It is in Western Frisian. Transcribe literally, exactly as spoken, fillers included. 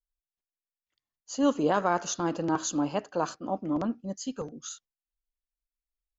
Sylvia waard de sneintenachts mei hertklachten opnommen yn it sikehûs.